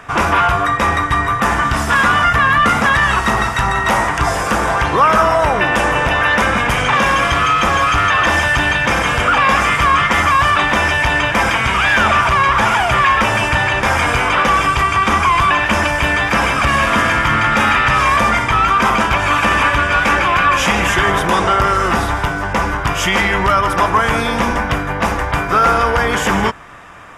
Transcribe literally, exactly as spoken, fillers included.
She rattles my brain, the way she moves.